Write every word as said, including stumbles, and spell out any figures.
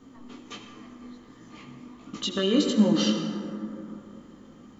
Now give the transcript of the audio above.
У тебя есть муж?